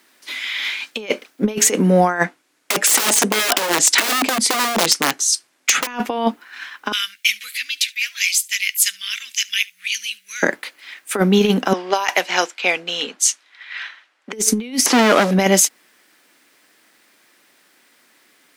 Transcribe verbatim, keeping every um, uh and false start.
It makes it more accessible and less time-consuming. There's less travel. Um, and we're coming to realize that it's a model that might really work for meeting a lot of healthcare needs. This new style of medicine